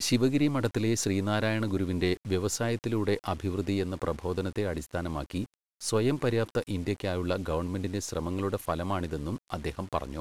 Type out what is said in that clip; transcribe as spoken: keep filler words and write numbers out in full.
ശിവഗിരി മഠത്തിലെ ശ്രീനാരായണ ഗുരുവിന്റെ വ്യവസായത്തിലൂടെ അഭിവൃദ്ധി എന്ന പ്രബോധനത്തെ അടിസ്ഥാനമാക്കി സ്വയം പര്യാപ്ത ഇന്ത്യയ്ക്കായുള്ള ഗവൺമെന്റിന്റെ ശ്രമങ്ങളുടെ ഫലമാണിതെന്നും അദ്ദേഹം പറഞ്ഞു.